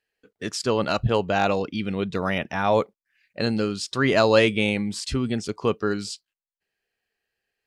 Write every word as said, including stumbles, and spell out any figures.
it's still an uphill battle, even with Durant out. And in those three L A games, two against the Clippers,